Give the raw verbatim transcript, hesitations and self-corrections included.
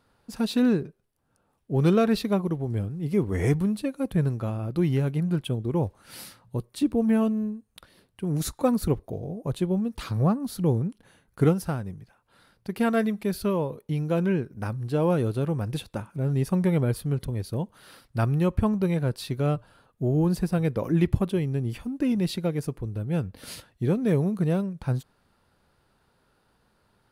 사실 오늘날의 시각으로 보면 이게 왜 문제가 되는가도 이해하기 힘들 정도로 어찌 보면 좀 우스꽝스럽고 어찌 보면 당황스러운 그런 사안입니다. 특히 하나님께서 인간을 남자와 여자로 만드셨다라는 이 성경의 말씀을 통해서 남녀 평등의 가치가 온 세상에 널리 퍼져 있는 이 현대인의 시각에서 본다면 이런 내용은 그냥 단순